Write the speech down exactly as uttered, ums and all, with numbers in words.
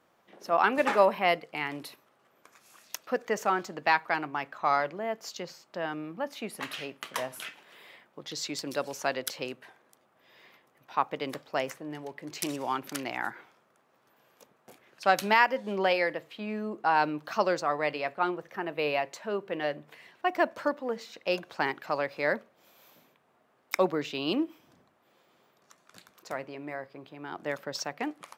So I'm going to go ahead and put this onto the background of my card. Let's just, um, let's use some tape for this. We'll just use some double-sided tape and pop it into place, and then we'll continue on from there. So I've matted and layered a few um, colors already. I've gone with kind of a, a taupe and a, like a purplish eggplant color here. Aubergine. Sorry, the American came out there for a second.